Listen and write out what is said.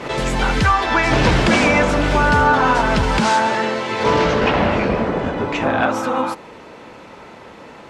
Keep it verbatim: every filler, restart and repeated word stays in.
Castles